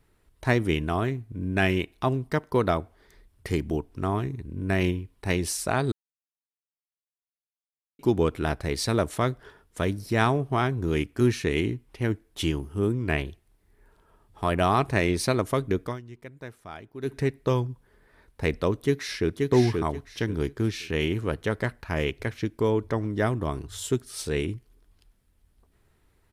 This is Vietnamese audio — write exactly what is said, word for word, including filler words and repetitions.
Thay vì nói, này ông cấp cô độc, thì Bụt nói, này thầy Xá Lợi. Của Bụt là thầy Xá Lợi Phất phải giáo hóa người cư sĩ theo chiều hướng này. Hồi đó, thầy Xá Lợi Phất được coi như cánh tay phải của Đức Thế Tôn. Thầy tổ chức sự tu học cho người cư sĩ và cho các thầy, các sư cô trong giáo đoàn xuất sĩ.